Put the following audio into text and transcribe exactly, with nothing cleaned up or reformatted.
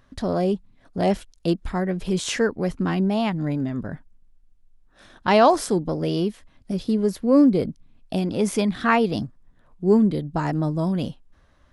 Totally left a part of his shirt with my man, remember. I also believe that he was wounded and is in hiding, wounded by Maloney.